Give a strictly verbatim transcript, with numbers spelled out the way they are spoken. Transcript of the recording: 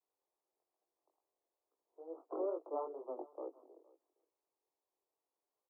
Не строю планы восточные.